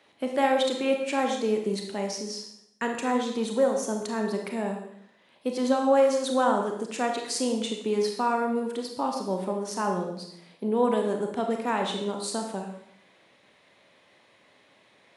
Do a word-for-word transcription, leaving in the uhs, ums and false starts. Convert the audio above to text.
If there is to be a tragedy at these places, and tragedies will sometimes occur, it is always as well that the tragic scene should be as far removed as possible from the salons, in order that the public eye should not suffer.